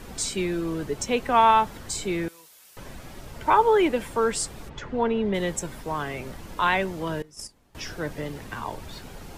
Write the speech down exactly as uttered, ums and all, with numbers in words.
to the takeoff to probably the first twenty minutes of flying, I was tripping out.